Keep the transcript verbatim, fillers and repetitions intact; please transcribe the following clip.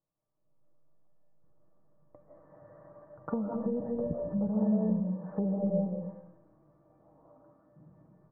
Концерт Брайан Ферри.